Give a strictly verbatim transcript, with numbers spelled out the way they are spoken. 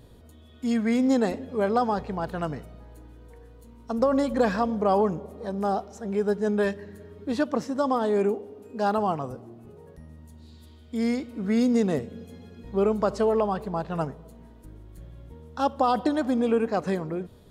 ഈ വീഞ്ഞിനെ വെള്ളമാക്കി മാറ്റണമേ. Anthony Graham brown എന്ന സംഗീതജ്ഞൻ്റെ വിശ്വപ്രസിദ്ധമായൊരു ഗാനമാണത്. ഈ വീഞ്ഞിനെ വെറും പച്ചവെള്ളമാക്കി മാറ്റണമേ. ആ പാട്ടിന് പിന്നിലൊരു കഥയുണ്ട്.